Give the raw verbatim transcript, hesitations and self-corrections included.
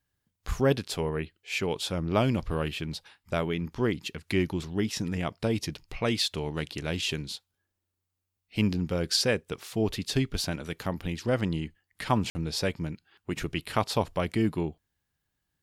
predatory short-term loan operations that were in breach of Google's recently updated Play Store regulations. Hindenburg said that forty-two percent of the company's revenue comes from the segment, which would be cut off by Google.